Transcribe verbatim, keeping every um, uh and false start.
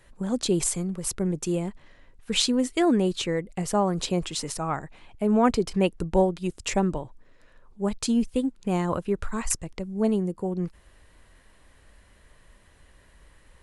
"Well, Jason," whispered Medea, for she was ill-natured, as all enchantresses are, and wanted to make the bold youth tremble, "what do you think now of your prospect of winning the golden